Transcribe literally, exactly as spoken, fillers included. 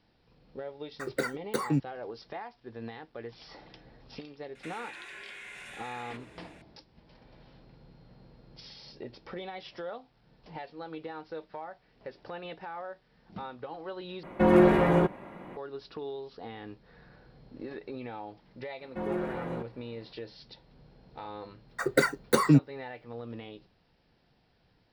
revolutions per minute. I thought it was faster than that, but it seems that it's not. Um, it's, it's a pretty nice drill. It hasn't let me down so far. It has plenty of power. Um, don't really use cordless tools, and you know, dragging the cord around with me is just um, something that I can eliminate